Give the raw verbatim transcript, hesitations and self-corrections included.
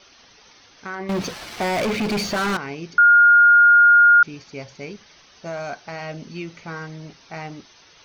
And uh, if you decide G C S E, so um, you can um,